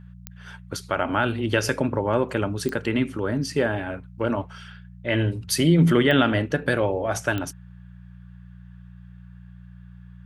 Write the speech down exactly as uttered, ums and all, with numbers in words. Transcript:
Pues para mal. Y ya se ha comprobado que la música tiene influencia, bueno, en, sí influye en la mente, pero hasta en las